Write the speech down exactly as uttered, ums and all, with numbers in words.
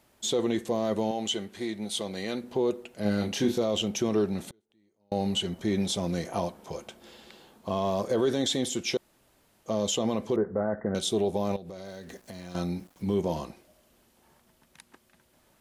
seventy-five ohms impedance on the input and two thousand two hundred fifty ohms impedance on the output. Uh, everything seems to check, uh, so I'm going to put it back in its little vinyl bag and move on.